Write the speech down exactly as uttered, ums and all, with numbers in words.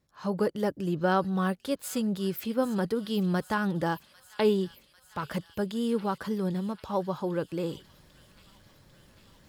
ꯍꯧꯒꯠꯂꯛꯂꯤꯕ ꯃꯥꯔꯀꯦꯠꯁꯤꯡꯒꯤ ꯐꯤꯚꯝ ꯑꯗꯨꯒꯤ ꯃꯇꯥꯡꯗ ꯑꯩ ꯄꯥꯈꯠꯄꯒꯤ ꯋꯥꯈꯜꯂꯣꯟ ꯑꯃ ꯐꯥꯎꯕ ꯍꯧꯔꯛꯂꯦ꯫